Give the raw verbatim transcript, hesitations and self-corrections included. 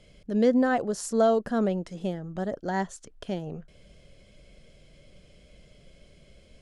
The midnight was slow coming to him, but at last it came.